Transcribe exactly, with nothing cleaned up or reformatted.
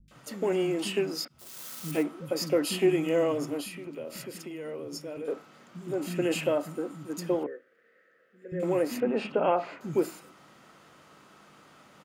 twenty inches. I, I start shooting arrows, and I shoot about fifty arrows at it, and then finish off the, the tiller. And then when I finished off with